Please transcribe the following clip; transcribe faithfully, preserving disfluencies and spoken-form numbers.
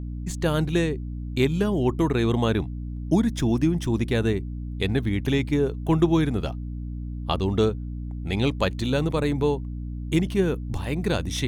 ഈ സ്റ്റാൻഡിലെ എല്ലാ ഓട്ടോ ഡ്രൈവർമാരും ഒരു ചോദ്യവും ചോദിക്കാതെ എന്നെ വീട്ടിലേക്ക് കൊണ്ടുപോയിരുന്നതാ, അതോണ്ട് നിങ്ങൾ പറ്റില്ലാന്ന് പറയുമ്പോ എനിക്ക് ഭയങ്കര അതിശയം.